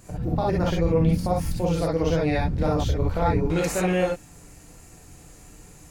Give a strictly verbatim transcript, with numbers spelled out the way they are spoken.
Upadek naszego rolnictwa stworzy zagrożenie dla naszego kraju. My chcemy